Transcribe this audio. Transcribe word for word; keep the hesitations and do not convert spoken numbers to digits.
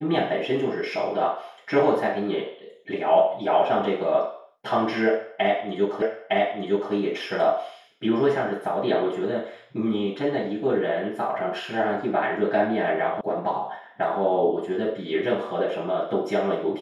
面本身就是熟的，之后再给你舀舀上这个汤汁，哎，你就可哎你就可以吃了。比如说像是早点，我觉得你真的一个人早上吃上一碗热干面，然后管饱，然后我觉得比任何的什么豆浆了、油